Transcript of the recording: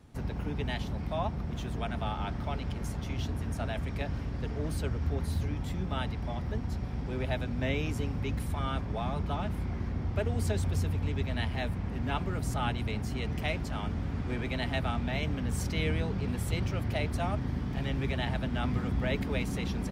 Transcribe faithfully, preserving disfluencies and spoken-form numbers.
At the Kruger National Park, which is one of our iconic institutions in South Africa that also reports through to my department, where we have amazing big five wildlife, but also specifically we're going to have a number of side events here in Cape Town, where we're going to have our main ministerial in the center of Cape Town, and then we're going to have a number of breakaway sessions